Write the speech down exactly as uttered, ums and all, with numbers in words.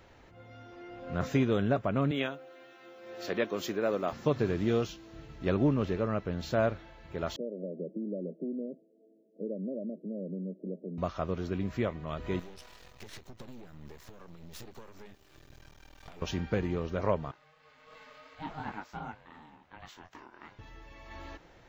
Nacido en la Panonia, sería considerado el azote de Dios, y algunos llegaron a pensar que las hordas de Atila los hunos eran nada más y nada menos que los embajadores del infierno, aquellos que ejecutarían de forma inmisericordia a los imperios de Roma. La razón, a la